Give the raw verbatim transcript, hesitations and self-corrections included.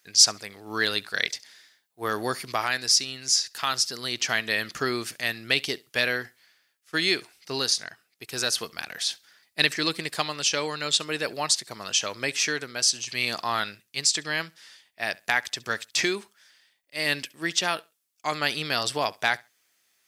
into something really great. We're working behind the scenes constantly trying to improve and make it better for you, the listener, because that's what matters. And if you're looking to come on the show or know somebody that wants to come on the show, make sure to message me on Instagram at back to brick two and reach out on my email as well, back